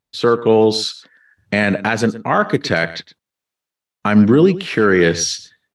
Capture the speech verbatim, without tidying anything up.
circles. And as an architect, I'm really curious